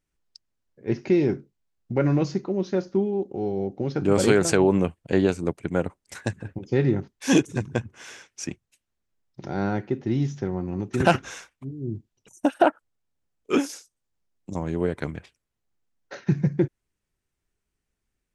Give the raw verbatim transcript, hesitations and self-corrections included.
Es que, bueno, no sé cómo seas tú o cómo sea tu Yo soy el pareja. segundo, ella es lo primero. En serio. Sí. Ah, qué triste, hermano. No tiene por qué. Mm. No, yo voy a cambiar.